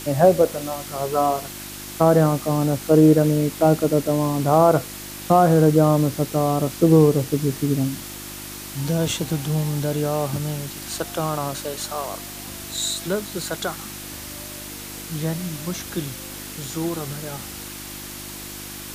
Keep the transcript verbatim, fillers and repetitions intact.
हैबत नाक हज़ार, सारियां कान शरीर में ताकत तवां धार, साहिर जाम सतार सुबह रसद सीरन, दहशत धूम दरिया हमें सटाना से सार। लफ्ज़ सटाना यानी मुश्किल, ज़ोर भरा